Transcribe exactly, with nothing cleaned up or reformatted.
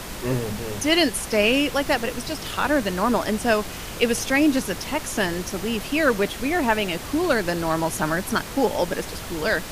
Mm-hmm. Didn't stay like that, but it was just hotter than normal. And so it was strange as a Texan to leave here, which we are having a cooler than normal summer. It's not cool, but it's just cooler.